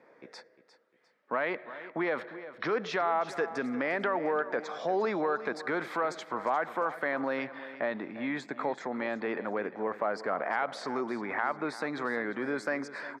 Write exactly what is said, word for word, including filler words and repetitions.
Right? We have good jobs that demand our work, that's holy work, that's good for us to provide for our family and use the cultural mandate in a way that glorifies God. Absolutely, we have those things. We're going to go do those things.